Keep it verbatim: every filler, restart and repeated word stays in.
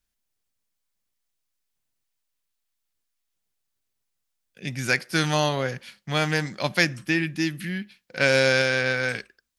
Exactement, ouais. Moi-même, en fait, dès le début, heu,